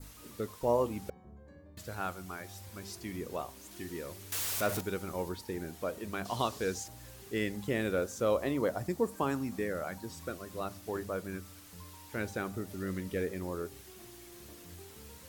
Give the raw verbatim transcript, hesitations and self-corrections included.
the quality I used to have in my my studio. Well, studio. That's a bit of an overstatement, but in my office in Canada. So anyway, I think we're finally there. I just spent like the last forty-five minutes trying to soundproof the room and get it in order.